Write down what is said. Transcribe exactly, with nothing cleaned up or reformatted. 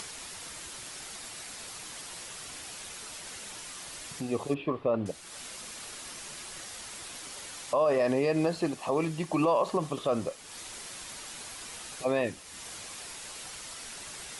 يخشوا الخندق. اه يعني هي الناس اللي اتحولت دي كلها اصلا في الخندق. تمام.